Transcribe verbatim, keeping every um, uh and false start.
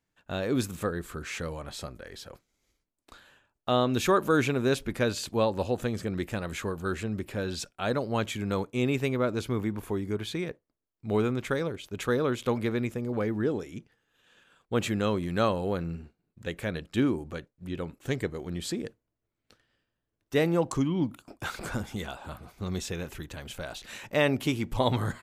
Uh, it was the very first show on a Sunday, so. Um, the short version of this, because, well, the whole thing's going to be kind of a short version, because I don't want you to know anything about this movie before you go to see it, more than the trailers. The trailers don't give anything away, really. Once you know, you know, and they kind of do, but you don't think of it when you see it. Daniel Kaluuya, yeah, let me say that three times fast, and Keke Palmer